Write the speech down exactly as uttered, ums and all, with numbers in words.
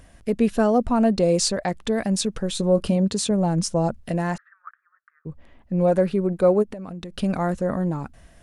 It befell upon a day Sir Ector and Sir Percival came to Sir Launcelot, and asked him what he would do, and whether he would go with them unto King Arthur or not.